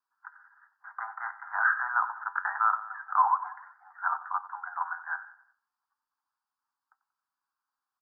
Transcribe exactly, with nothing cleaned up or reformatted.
Ich denke, Hersteller und Vertreiber müssen auch endlich in die Verantwortung genommen werden.